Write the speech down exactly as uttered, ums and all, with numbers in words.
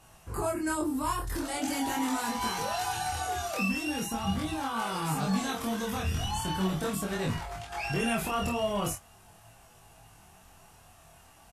Cornovac merge în Danemarca. Bine, Sabina! Sabina Cornovac. Să căutăm să vedem. Bine, Fatos!